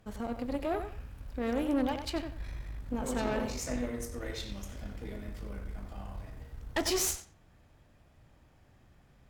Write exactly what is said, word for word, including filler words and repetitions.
I thought I'd give it a go, really, in a lecture. And that's how I... What you say your inspiration was to kind of put you on info and become part of it? I just...